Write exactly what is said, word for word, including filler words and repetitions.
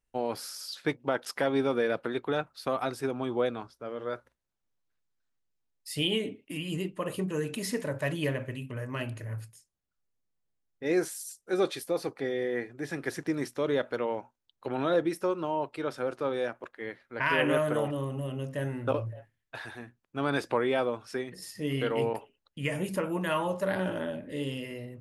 Los feedbacks que ha habido de la película so- han sido muy buenos, la verdad. Sí, y de- por ejemplo, ¿de qué se trataría la película de Minecraft? Es, es lo chistoso que dicen que sí tiene historia, pero como no la he visto, no quiero saber todavía porque la Ah, quiero ver, no, no, pero no, no, no te no, han... no me han spoileado, sí. Sí, eh, Pero ¿y has visto alguna otra? eh,